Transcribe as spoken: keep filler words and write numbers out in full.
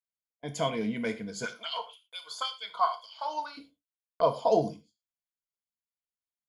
Antonio, you making this up. No, there was something called the Holy of Holies.